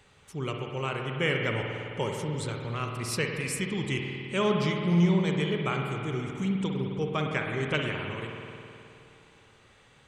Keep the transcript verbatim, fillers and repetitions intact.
Fu la Popolare di Bergamo, poi fusa con altri sette istituti e oggi Unione delle Banche, ovvero il quinto gruppo bancario italiano.